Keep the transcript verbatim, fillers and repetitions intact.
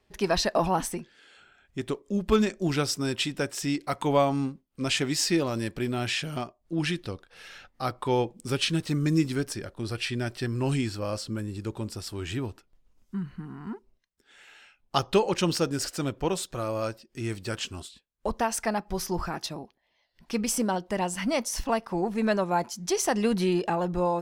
všetky vaše ohlasy. Je to úplne úžasné čítať si, ako vám naše vysielanie prináša úžitok. Ako začínate meniť veci, ako začínate mnohí z vás meniť dokonca svoj život. Mm-hmm. A to, o čom sa dnes chceme porozprávať, je vďačnosť. Otázka na poslucháčov. Keby si mal teraz hneď z fleku vymenovať desať ľudí alebo